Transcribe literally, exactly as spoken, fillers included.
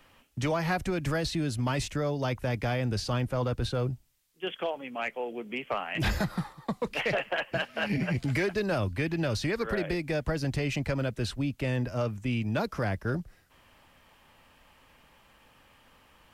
Do I have to address you as Maestro like that guy in the Seinfeld episode? Just call me Michael would be fine. Okay. Good to know. Good to know. So you have a pretty right. big uh, presentation coming up this weekend of the Nutcracker.